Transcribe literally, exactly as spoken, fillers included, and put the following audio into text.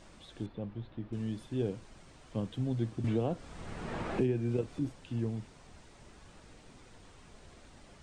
parce que c'est un peu ce qui est connu ici. euh, Enfin, tout le monde écoute du rap. Et il y a des artistes qui ont